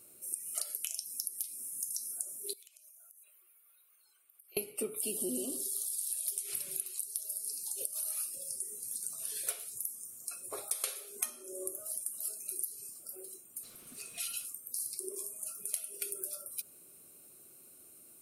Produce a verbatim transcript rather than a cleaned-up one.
एक चुटकी घी,